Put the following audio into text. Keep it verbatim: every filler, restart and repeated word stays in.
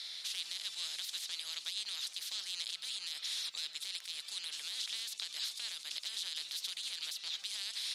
عشرين نائب ورفض ثمانية وأربعين واحتفاظ نائبين، وبذلك يكون المجلس قد اختار الآجال الدستورية المسموح بها